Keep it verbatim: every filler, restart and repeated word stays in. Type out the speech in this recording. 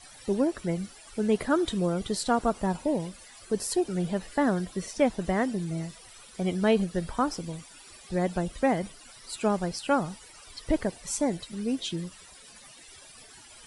The workmen, when they come tomorrow to stop up that hole, would certainly have found the stiff abandoned there, and it might have been possible, thread by thread, straw by straw, to pick up the scent and reach you.